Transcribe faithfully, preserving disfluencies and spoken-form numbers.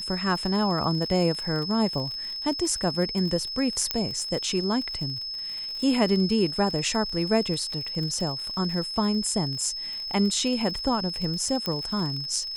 for half an hour on the day of her arrival, had discovered in this brief space that she liked him. He had indeed rather sharply registered himself on her fine sense, and she had thought of him several times.